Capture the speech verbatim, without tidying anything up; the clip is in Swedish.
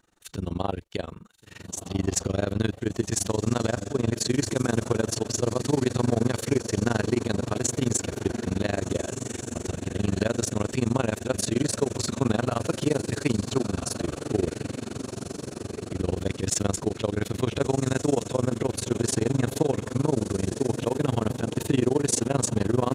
luften och marken. Strider ska även utbrutit i staden Aleppo. Enligt syriska människorättsobservatoriet har många flytt till närliggande palestinska flyktingläger. Attackerna inleddes några timmar efter att syriska oppositionella attackerat regimtrogna styrkor. Idag väcker svenska åklagare för första gången ett åtal med brottsrubriceringen folkmord, och enligt åklagarna har en femtiofyraårig svensk med